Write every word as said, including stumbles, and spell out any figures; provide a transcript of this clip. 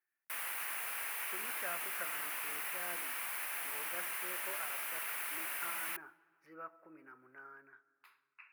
Teyita akutabantu ekyali ng'ogasseeko asatu ne ana ziba kkumi na munaana.